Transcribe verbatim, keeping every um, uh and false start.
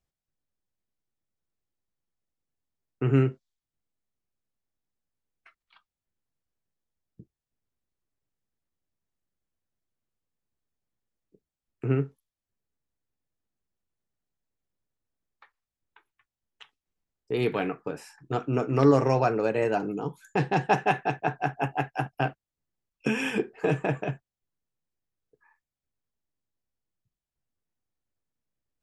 Ujú. Ujú. Sí, bueno, pues no, no, no lo roban, lo heredan, ¿no?